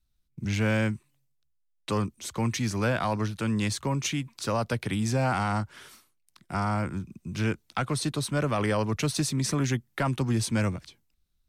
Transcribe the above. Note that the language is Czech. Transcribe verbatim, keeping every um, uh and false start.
že to skončí zle, alebo že to neskončí celá tá kríza a, a že ako ste to smerovali, alebo čo ste si mysleli, že kam to bude smerovať?